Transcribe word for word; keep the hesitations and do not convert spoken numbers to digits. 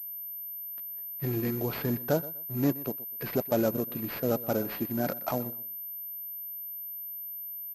En lengua celta, neto es la palabra utilizada para designar a un